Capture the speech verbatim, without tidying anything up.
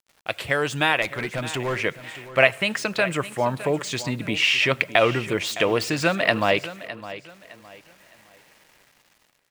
a charismatic when it comes to worship. But I think sometimes Reformed folks just need to be shook out of their stoicism and like